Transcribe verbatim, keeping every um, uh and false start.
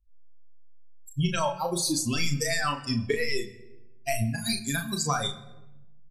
you know, I was just laying down in bed at night, and I was like,